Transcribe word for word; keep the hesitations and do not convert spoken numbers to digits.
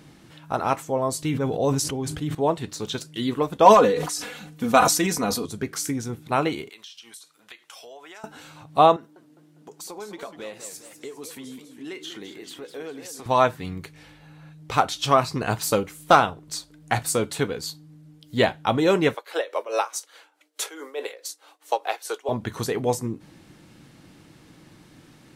And at Fallout Steve, there were all the stories people wanted, such as Evil of the Daleks. The that season, as it was a big season finale, it introduced Victoria. Um, so when we got this, it was the, literally, it's the early surviving Patrick Troughton episode found. Episode two is. Yeah, and we only have a clip of the last two minutes from episode one because it wasn't